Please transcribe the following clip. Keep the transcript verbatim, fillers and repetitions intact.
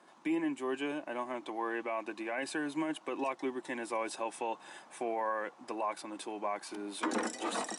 Being in Georgia, I don't have to worry about the de-icer as much, but lock lubricant is always helpful for the locks on the toolboxes or just